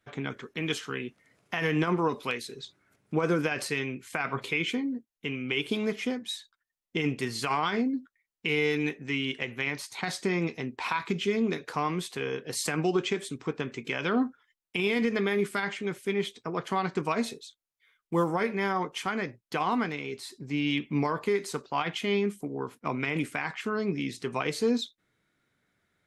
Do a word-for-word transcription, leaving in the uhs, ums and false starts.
semiconductor industry at a number of places, whether that's in fabrication, in making the chips, in design, in the advanced testing and packaging that comes to assemble the chips and put them together, and in the manufacturing of finished electronic devices, where right now China dominates the market supply chain for uh, manufacturing these devices.